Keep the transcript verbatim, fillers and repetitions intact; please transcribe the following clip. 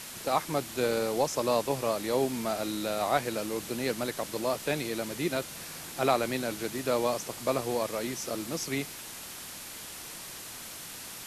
أحمد، وصل ظهر اليوم العاهل الأردني الملك عبد الله الثاني إلى مدينة العلمين الجديدة واستقبله الرئيس المصري